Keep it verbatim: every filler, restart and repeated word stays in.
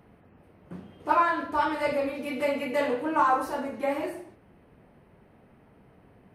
طبعا الطقم ده جميل جدا جدا لكل عروسه بتجهز.